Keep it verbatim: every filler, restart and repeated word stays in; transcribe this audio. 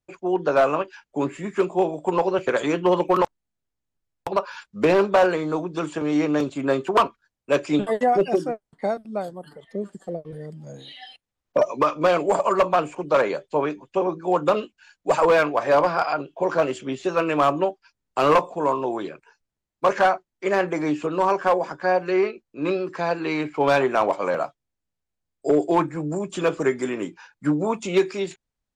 ku dagaalamay constitution-kooda ku noqda sharciyadooda ku noqda been baa laynoogu dal sameeyey nineteen ninety-one laakiin ka hadlay marka toobka kala laga hadlay man wax oo dhan baan isku daraya toobka wadan waxa weeyaan waxyaabaha aan kolkaan isbiisada nimaadno aan la kulanno weeyaan marka inaan dhageysano halka waxa ka hadlayay nin ka hadlayay Somaliland wax leeyahay oo oo Djibouti na faragelinay Djibouti iyo kiis